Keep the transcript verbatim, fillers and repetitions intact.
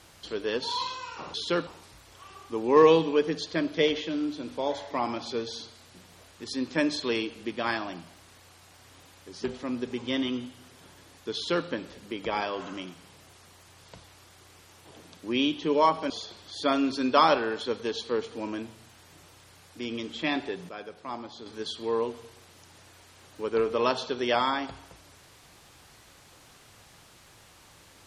For this, the world with its temptations and false promises is intensely beguiling. It said from the beginning, the serpent beguiled me. We too often, sons and daughters of this first woman, being enchanted by the promises of this world, whether of the lust of the eye,